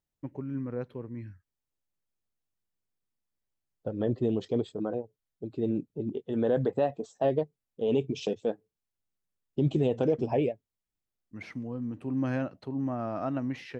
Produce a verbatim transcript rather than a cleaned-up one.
من كل المرايات وارميها. طب ما يمكن المشكله مش في المرايه، يمكن ال- ال- المرايه بتعكس حاجه عينيك مش شايفاها، يمكن هي مش طريقك م... للحقيقه. مش مهم، طول ما هي طول ما انا مش